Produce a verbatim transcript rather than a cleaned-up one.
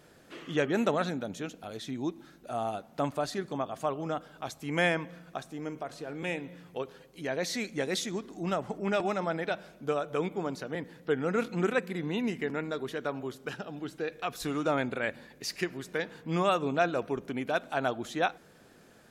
i hi havien de bones intencions, hauria sigut tan fàcil com agafar alguna estimem, estimem parcialment, i hauria sigut una bona manera d'un començament. Però no recrimini que no han negociat amb vostè absolutament res. És que vostè no ha donat l'oportunitat a negociar.